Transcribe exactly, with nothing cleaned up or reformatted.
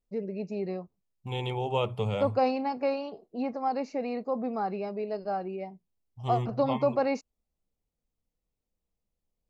जिंदगी जी रहे हो। नहीं नहीं, वो बात तो है। तो कहीं ना कहीं ये तुम्हारे शरीर को बीमारियां भी लगा रही है। और हम्म तुम तो हम परेशान